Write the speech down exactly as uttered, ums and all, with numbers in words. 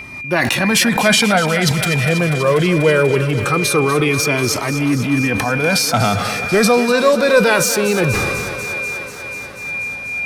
That chemistry question I raised between him and Rhodey, where when he comes to Rhodey and says, I need you to be a part of this, uh-huh. there's a little bit of that scene of